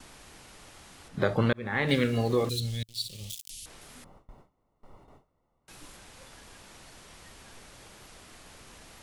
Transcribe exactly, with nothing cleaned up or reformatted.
ده كنا بنعاني من الموضوع ده زمان الصراحة.